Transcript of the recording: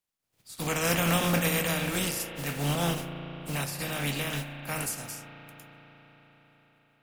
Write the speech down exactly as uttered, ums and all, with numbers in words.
Su verdadero nombre era Louis de Beaumont y nació en Abilene, Kansas.